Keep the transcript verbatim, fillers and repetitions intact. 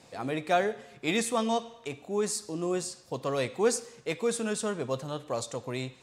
আমেৰিকাৰ এৰিছৱাঙক একৈশ ঊনৈশ সোতৰ একৈশ একৈশ ঊনৈশৰ ব্যৱধানত পৰাস্ত কৰি